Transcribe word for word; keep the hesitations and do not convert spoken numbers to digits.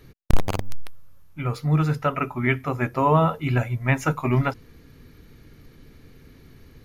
Los muros están recubiertos de toba y las inmensas columnas